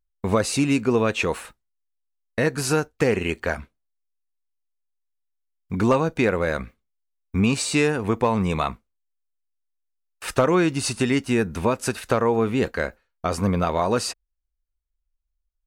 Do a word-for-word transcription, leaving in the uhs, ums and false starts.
Василий Головачев. Экзотеррика. Глава первая. Миссия выполнима. Второе десятилетие двадцать второго века ознаменовалось